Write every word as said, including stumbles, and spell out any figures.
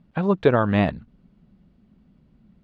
I looked at our men.